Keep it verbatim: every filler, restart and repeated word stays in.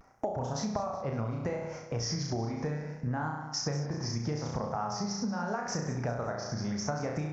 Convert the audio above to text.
Όπως σας είπα, εννοείται, εσείς μπορείτε να στέλνετε τις δικές σας προτάσεις, να αλλάξετε την κατάταξη της λίστας, γιατί